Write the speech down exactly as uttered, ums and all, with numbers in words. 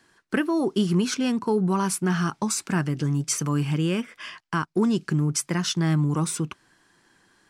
Prvou ich myšlienkou bola snaha ospravedlniť svoj hriech a uniknúť strašnému rozsudku.